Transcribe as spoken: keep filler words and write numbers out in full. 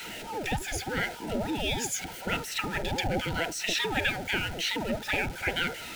This is where Louise, from starting to do the transition with our God, she would play a kind of